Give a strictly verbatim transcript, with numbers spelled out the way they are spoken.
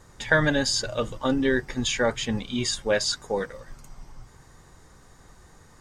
Terminus of under construction east-west corridor.